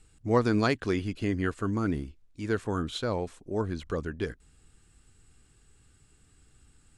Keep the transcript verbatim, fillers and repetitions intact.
More than likely he came here for money, either for himself or his brother Dick.